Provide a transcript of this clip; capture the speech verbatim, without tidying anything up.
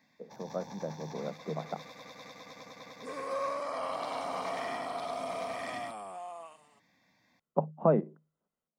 紹介みたいなことをやってました。あ、はい。